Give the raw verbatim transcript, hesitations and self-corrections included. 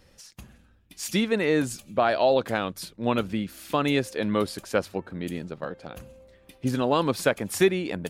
Steven is, by all accounts, one of the funniest and most successful comedians of our time. He's an alum of Second City and The